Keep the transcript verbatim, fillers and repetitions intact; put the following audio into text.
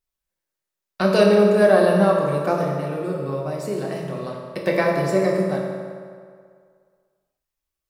Antoin minun pyöräillä naapurin kaverin Lulua vain sillä ehdolla, että käytin sekä kypärää